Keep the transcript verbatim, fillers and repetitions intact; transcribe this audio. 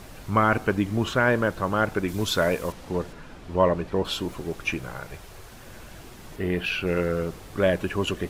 már pedig muszáj, mert ha már pedig muszáj, akkor valamit rosszul fogok csinálni. És uh, lehet, hogy hozok egy